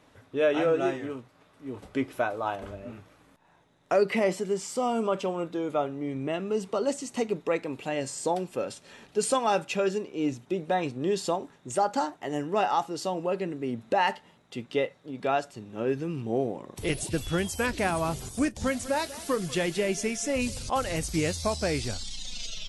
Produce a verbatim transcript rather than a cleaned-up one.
Yeah, you're you're, you're you're a big fat liar, man. Mm. Okay, so there's so much I want to do with our new members, but let's just take a break and play a song first. The song I've chosen is Big Bang's new song, Zata, and then right after the song, we're going to be back to get you guys to know them more. It's the Prince Mac Hour with Prince Mac from J J C C on S B S Pop Asia.